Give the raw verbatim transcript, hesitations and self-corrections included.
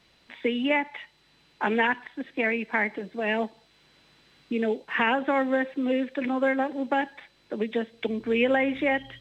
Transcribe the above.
see yet. And that's the scary part as well. You know, has our risk moved another little bit that we just don't realise yet?